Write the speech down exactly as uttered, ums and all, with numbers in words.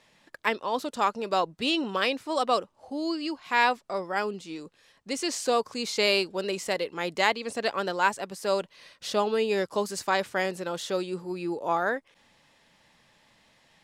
I'm also talking about being mindful about who you have around you. This is so cliche when they said it. My dad even said it on the last episode. Show me your closest five friends and I'll show you who you are.